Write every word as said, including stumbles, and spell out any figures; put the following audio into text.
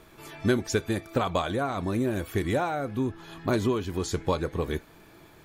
Mesmo que você tenha que trabalhar, amanhã é feriado, mas hoje você pode aproveitar